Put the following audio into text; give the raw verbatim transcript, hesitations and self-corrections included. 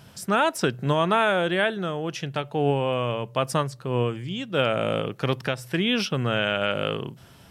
шестнадцать, но она реально очень такого пацанского вида, короткостриженная,